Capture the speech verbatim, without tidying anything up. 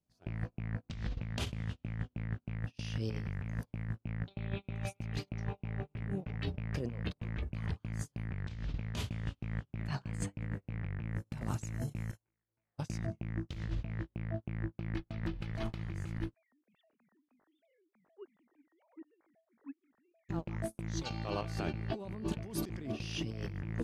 J'ai U ovom ću pusti priču.